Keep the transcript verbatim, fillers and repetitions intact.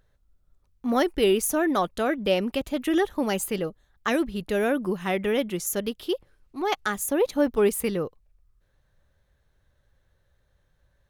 মই পেৰিছৰ Notre dam কেথেড্ৰেলত সোমাইছিলো আৰু ভিতৰৰ গুহাৰ দৰে দৃশ্য দেখি মই আচৰিত হৈ পৰিছিলোঁ।